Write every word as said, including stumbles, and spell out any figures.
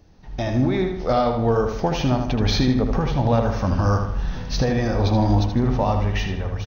And we uh, were fortunate enough to receive a personal letter from her stating that it was one of the most beautiful objects she had ever seen.